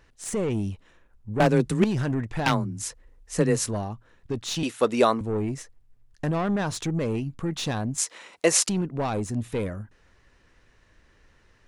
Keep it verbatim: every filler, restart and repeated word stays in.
Say, rather three hundred pounds, said Isla, the chief of the envoys, and our master may, perchance, esteem it wise and fair.